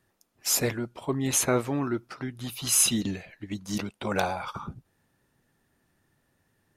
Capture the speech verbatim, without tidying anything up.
C'est le premier savon le plus difficile, lui dit le tôlard.